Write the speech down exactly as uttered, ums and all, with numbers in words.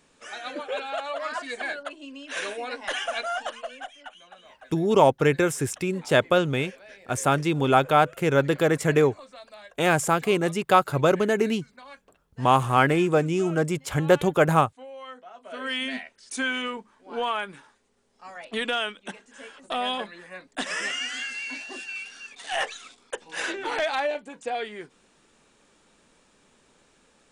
Tour operator cysteine chapel में असांजी मुलाक़ात खे रदि करे छॾियो ऐं असां खे इन जी का ख़बर बि न ॾिनी। मां हाणे ई वञी उन जी छंड थो कढां। I, I have to tell you.